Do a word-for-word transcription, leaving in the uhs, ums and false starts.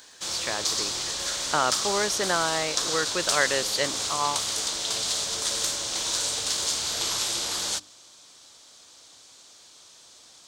It's tragedy. Uh, Boris and I work with artists and all.